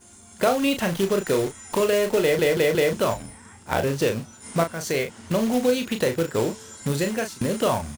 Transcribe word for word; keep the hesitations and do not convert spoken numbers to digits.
गावनि थांखिफोरखौ गले-गले ले-ले-ले दं आरो जों माखासे नंगुबै फिथाइफोरखौ नुजेनगासिनो दं।